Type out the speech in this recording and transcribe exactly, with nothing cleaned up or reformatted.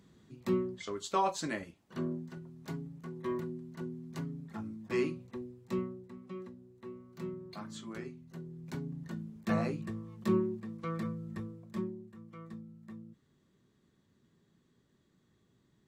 So it starts in A, and B, back to E, A,